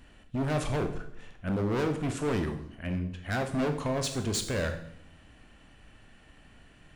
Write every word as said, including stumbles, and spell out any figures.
You have hope and the world before you, and have no cause for despair.